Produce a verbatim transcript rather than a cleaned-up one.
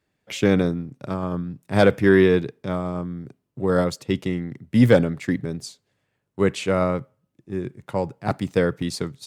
and um, I had a period um, where I was taking bee venom treatments, which uh, is called apitherapy. So